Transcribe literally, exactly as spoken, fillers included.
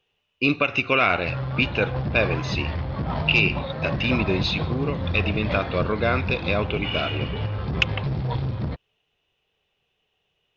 In particolare Peter Pevensie, che, da timido e insicuro, è diventato arrogante e autoritario.